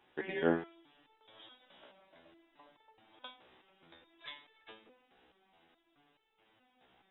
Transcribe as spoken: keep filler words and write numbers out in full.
here.